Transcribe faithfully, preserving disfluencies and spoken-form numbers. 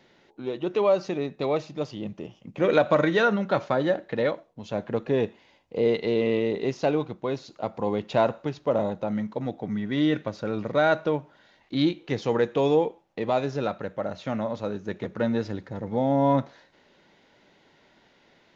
Yo te voy a decir, te voy a decir lo siguiente. Creo la parrillada nunca falla, creo. O sea, creo que eh, eh, es algo que puedes aprovechar, pues, para también como convivir, pasar el rato y que sobre todo eh, va desde la preparación, ¿no? O sea, desde que prendes el carbón,